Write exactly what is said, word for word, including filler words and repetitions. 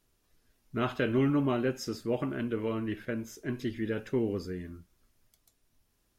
Nach der Nullnummer letztes Wochenende wollen die Fans endlich wieder Tore sehen.